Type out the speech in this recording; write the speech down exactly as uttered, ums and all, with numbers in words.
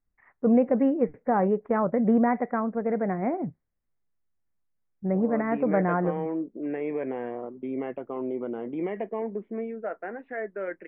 तुमने कभी इसका ये क्या होता है डीमैट अकाउंट वगैरह बनाया है? नहीं और बनाया तो डीमैट बना लो। अकाउंट नहीं बनाया, डीमैट अकाउंट नहीं बनाया। डीमैट अकाउंट उसमें यूज आता है ना शायद,